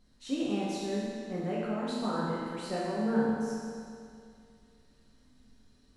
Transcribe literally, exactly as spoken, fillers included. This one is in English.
She answered, and they corresponded for several months.